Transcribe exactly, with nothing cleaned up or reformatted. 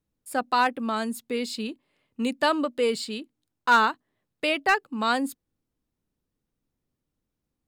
सपाट मांसपेशी, नितम्ब पेशी आ पेटक मांसपेशी।